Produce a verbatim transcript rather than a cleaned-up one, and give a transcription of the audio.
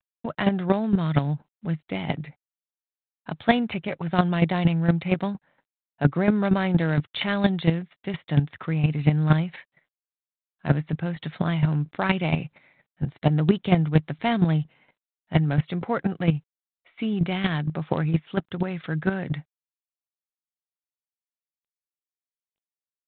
and role model was dead. A plane ticket was on my dining room table, a grim reminder of challenges distance created in life. I was supposed to fly home Friday and spend the weekend with the family, and most importantly, see Dad before he slipped away for good.